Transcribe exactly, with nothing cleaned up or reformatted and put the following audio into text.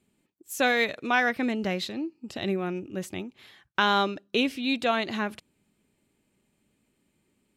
So my recommendation to anyone listening, um, if you don't have